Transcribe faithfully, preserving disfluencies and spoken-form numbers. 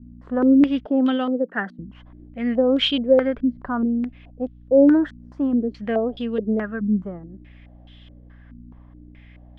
Slowly he came along the passage, and though she dreaded his coming, it almost seemed as though he would never be there.